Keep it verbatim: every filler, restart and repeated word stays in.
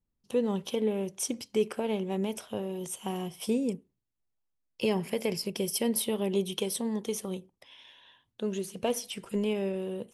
peu dans quel euh, type d'école elle va mettre euh, sa fille. Et en fait, elle se questionne sur euh, l'éducation Montessori. Donc, je sais pas si tu connais euh,